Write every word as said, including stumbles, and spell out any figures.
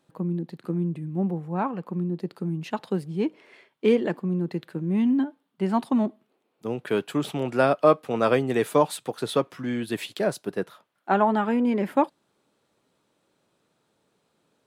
communauté de communes du Mont-Beauvoir, la communauté de communes Chartreuse-Guiers et la communauté de communes des Entremonts. Donc euh, tout ce monde-là, hop, on a réuni les forces pour que ce soit plus efficace peut-être. Alors on a réuni les forces.